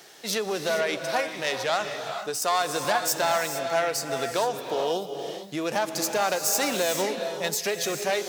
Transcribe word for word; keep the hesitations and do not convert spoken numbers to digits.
Measure with a tape measure the size of that star in comparison to the golf ball, you would have to start at sea level and stretch your tape